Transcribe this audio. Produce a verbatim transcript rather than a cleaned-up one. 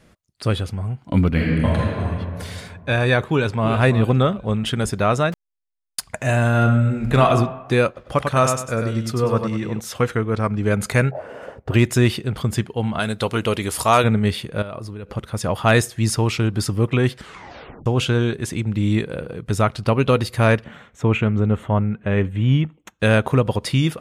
Soll ich das machen? Unbedingt. Oh. Äh, ja, cool. Erstmal hi in die Runde und schön, dass ihr da seid. Ähm, genau, also der Podcast, äh, die Zuhörer, die uns häufiger gehört haben, die werden es kennen, dreht sich im Prinzip um eine doppeldeutige Frage, nämlich, äh, also wie der Podcast ja auch heißt, wie social bist du wirklich? Social ist eben die äh, besagte Doppeldeutigkeit, Social im Sinne von äh, wie äh, kollaborativ,